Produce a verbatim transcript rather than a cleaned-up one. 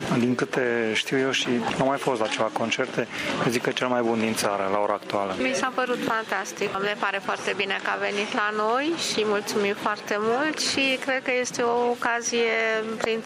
Din câte știu eu și am mai fost la ceva concerte, zic că cel mai bun din țară la ora actuală. Mi s-a părut fantastic. Ne pare foarte bine că a venit la noi și mulțumim foarte mult și cred că este o ocazie printre